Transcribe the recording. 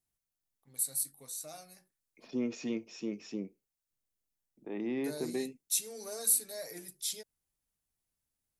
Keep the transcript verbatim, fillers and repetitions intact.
começar a se coçar, né? Sim, sim, sim, sim. Daí Daí também. tinha um lance, né? Ele tinha